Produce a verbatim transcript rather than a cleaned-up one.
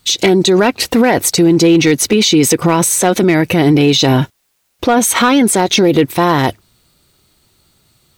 and direct threats to endangered species across South America and Asia, plus high in saturated fat.